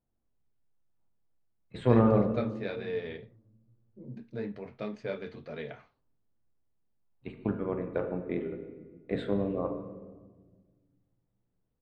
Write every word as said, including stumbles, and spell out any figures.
La Eso no, no, importancia de, de- la importancia de tu tarea. disculpe por interrumpirle. Eso no, no,